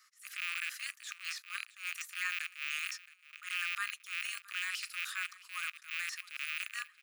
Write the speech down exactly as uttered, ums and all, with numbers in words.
Στη φιλογραφία της Wiseman για τις τριάντα μηνιές, που περιλαμβάνει και δύο τουλάχιστον hardcore από τα μέσα του εβδομήντα,